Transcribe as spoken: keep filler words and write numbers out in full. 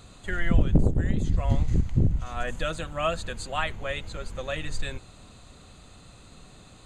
Material, it's very strong. Uh, it doesn't rust. It's lightweight, so it's the latest in